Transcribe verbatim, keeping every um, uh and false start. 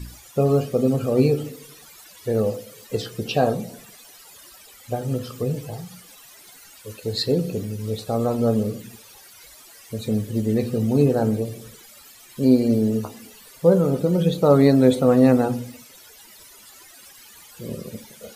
Todos podemos oír, pero escuchar, darnos cuenta, porque sé que me está hablando a mí, es un privilegio muy grande. Y bueno, lo que hemos estado viendo esta mañana, eh,